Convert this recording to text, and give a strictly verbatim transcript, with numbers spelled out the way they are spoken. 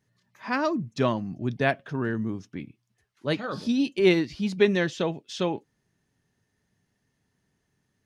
How dumb would that career move be? Like Terrible. he is, he's been there so, so